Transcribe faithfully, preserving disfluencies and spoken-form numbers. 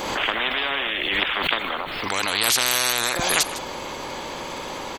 familia y, y disfrutando, ¿no? Bueno, ya se...